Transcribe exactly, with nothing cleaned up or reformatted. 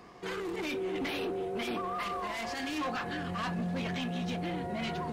नहीं नहीं नहीं, ऐसा नहीं होगा। आप मुझ पर यकीन कीजिए, मैंने जो